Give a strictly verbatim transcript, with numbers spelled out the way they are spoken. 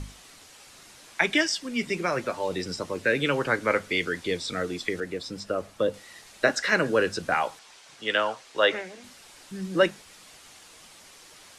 I guess when you think about like the holidays and stuff like that, you know, we're talking about our favorite gifts and our least favorite gifts and stuff, but that's kind of what it's about, you know, like, mm-hmm. like